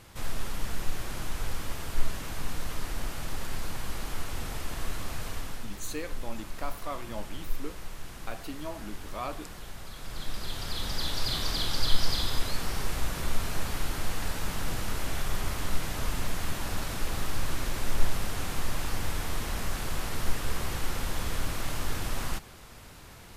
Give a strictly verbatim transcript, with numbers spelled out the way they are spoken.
Il sert dans les Kaffrarian Rifles, atteignant le grade